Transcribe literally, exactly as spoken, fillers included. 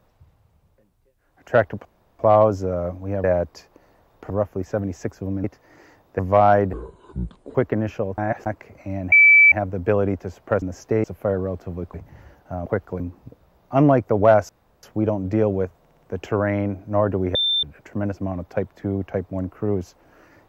Tractor plows, uh, we have at roughly seventy-six of them. They provide quick initial attack and have the ability to suppress the state of fire relatively uh, quickly. Unlike the West, we don't deal with the terrain, nor do we have a tremendous amount of type two, type one crews.